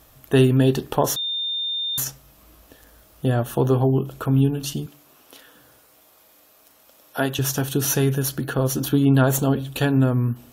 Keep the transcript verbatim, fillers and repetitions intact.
they made it possible, yeah, for the whole community. I just have to say this because it's really nice now you can um,